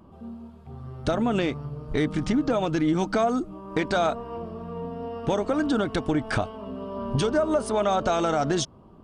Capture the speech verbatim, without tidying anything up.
তার মানে এই পৃথিবীতে আমাদের ইহকাল, এটা পরকালের জন্য একটা পরীক্ষা। যদি আল্লাহ সুবহানাহু ওয়া তাআলার আদেশ